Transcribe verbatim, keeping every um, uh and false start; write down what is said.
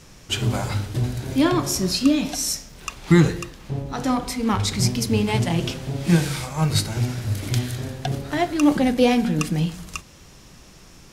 What's it about? The answer's yes. Really? I don't too much because it gives me an headache. Yeah, I understand. I hope you're not going to be angry with me.